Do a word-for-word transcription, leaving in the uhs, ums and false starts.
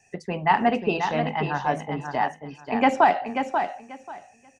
between that medication, between that medication and her husband's and her death. Husband's and death. Guess what? And guess what? And guess what? And guess what?